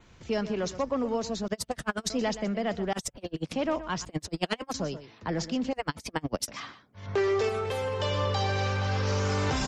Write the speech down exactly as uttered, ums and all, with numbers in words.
Cielos poco nubosos o despejados y las temperaturas en ligero ascenso. Llegaremos hoy a los quince de máxima en Huesca.